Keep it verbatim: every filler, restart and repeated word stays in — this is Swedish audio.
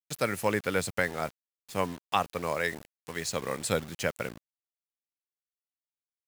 när du får lite lösa pengar som arton-åring på vissa områden så är det du köper en